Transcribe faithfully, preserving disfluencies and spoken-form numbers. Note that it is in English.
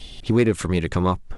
He waited for me to come up.